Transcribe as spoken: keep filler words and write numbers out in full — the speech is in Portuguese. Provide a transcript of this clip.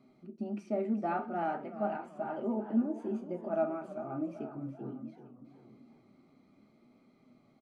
Eu tinha que se ajudar para decorar a sala. Eu, eu não sei se decorar uma sala, nem sei como foi isso.